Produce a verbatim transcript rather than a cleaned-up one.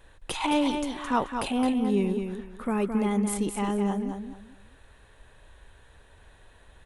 "Kate, how can you?" cried Nancy Ellen.